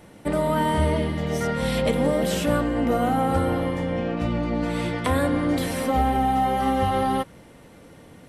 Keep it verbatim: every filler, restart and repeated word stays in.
It will tremble and fall.